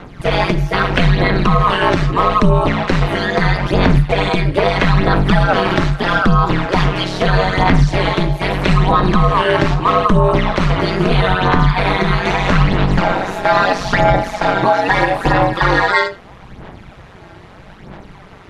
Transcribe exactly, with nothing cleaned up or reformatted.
Ten something and more, more. Till I can't stand, get on the floor, floor. Like a show, last chance. If you want more, more, then here I am. Starships, more lights of blood.